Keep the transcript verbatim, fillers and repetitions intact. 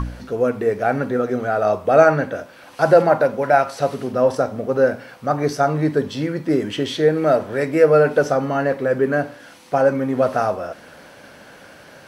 කවර්ඩේ ගන්නට ඒ වගේම ඔයාලා බලන්නට අද මට ගොඩාක් සතුටු දවසක්. මොකද මගේ සංගීත ජීවිතයේ විශේෂයෙන්ම රෙගේ වලට සම්මානයක් ලැබෙන පළවෙනි වතාව.